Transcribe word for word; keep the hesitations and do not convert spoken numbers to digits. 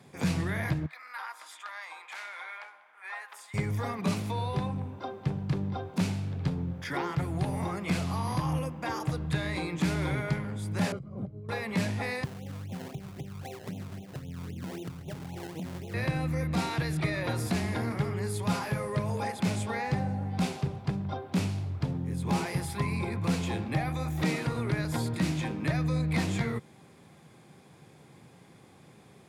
Recognize a stranger, it's you from before. Trying to warn you all about the dangers that are in your head. Everybody's guessing, it's why you're always misread. It's why you sleep but you never feel rested. You never get your